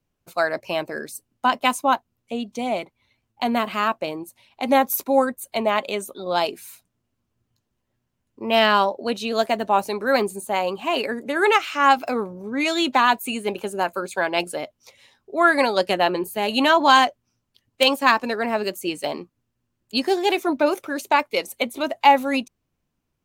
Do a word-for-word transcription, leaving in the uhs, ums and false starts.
Florida Panthers. But guess what? They did. And that happens. And that's sports, and that is life. Now, would you look at the Boston Bruins and saying, hey, they're going to have a really bad season because of that first round exit? Or we're going to look at them and say, you know what? Things happen. They're going to have a good season. You could look at it from both perspectives. It's with every